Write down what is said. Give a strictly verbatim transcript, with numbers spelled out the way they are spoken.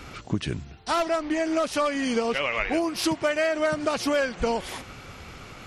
Escuchen. Abran bien los oídos. Un superhéroe anda suelto.